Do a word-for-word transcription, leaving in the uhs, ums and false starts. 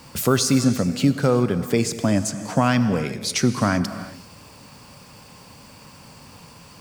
The first season from Q Code and Faceplant's Crime Waves, True Crimes.